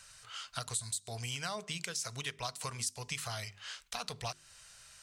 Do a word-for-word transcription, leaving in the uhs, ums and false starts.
Ako som spomínal, týkať sa bude platformy Spotify. Táto platforma